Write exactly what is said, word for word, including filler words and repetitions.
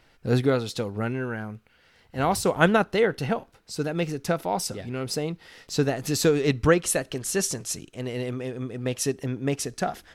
Those girls are still running around. And also, I'm not there to help. So that makes it tough also. Yeah. You know what I'm saying? So that so it breaks that consistency, and it, it, it makes it it makes it tough.